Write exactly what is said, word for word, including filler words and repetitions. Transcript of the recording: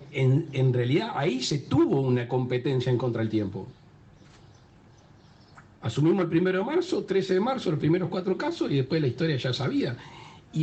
en, en realidad ahí se tuvo una competencia en contra del tiempo. Asumimos el primero de marzo, trece de marzo, los primeros cuatro casos, y después la historia ya sabía.